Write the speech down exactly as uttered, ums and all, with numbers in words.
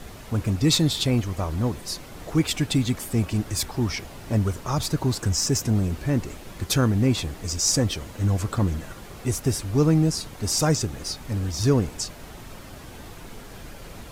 When conditions change without notice, quick strategic thinking is crucial, and with obstacles consistently impending, determination is essential in overcoming them. It's this willingness, decisiveness, and resilience